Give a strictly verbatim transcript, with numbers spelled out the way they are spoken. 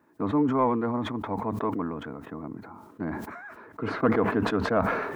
여성조합원의 환호성은 더 컸던 걸로 제가 기억합니다. 네. 그럴 수밖에 없겠죠. 자,